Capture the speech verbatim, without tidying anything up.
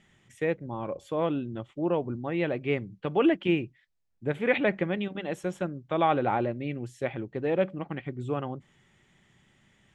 سات مع رقصها النافورة وبالمية، لا جامد. طب بقول لك ايه، ده في رحلة كمان يومين اساسا طالعة للعلمين والساحل وكده، ايه رأيك نروح نحجزوها انا وانت؟